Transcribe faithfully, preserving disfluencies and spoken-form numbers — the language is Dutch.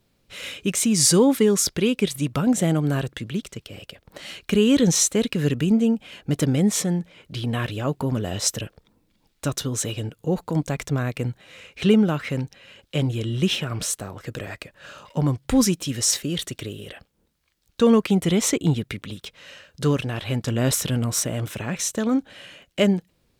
Ik zie zoveel sprekers die bang zijn om naar het publiek te kijken. Creëer een sterke verbinding met de mensen die naar jou komen luisteren. Dat wil zeggen oogcontact maken, glimlachen en je lichaamstaal gebruiken om een positieve sfeer te creëren. Toon ook interesse in je publiek door naar hen te luisteren als zij een vraag stellen en